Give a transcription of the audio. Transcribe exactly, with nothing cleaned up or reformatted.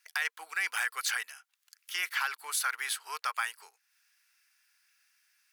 आइपुग्नै भएको छैन। के खालको सर्भिस हो तपाईको?